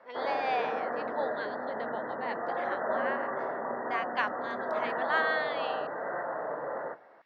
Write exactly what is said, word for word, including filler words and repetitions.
นั่นแหละที่โทรมาก็คือจะบอกว่าแบบจะถามว่าจะกลับมาเมืองไทยเมื่อไหร่